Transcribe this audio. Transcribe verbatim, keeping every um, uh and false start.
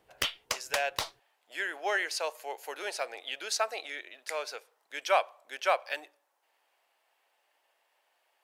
is that you reward yourself for, for doing something. You do something, you, you tell yourself, good job, good job. And